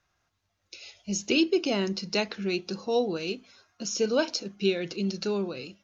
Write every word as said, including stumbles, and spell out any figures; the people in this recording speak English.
As they began to decorate the hallway, a silhouette appeared in the doorway.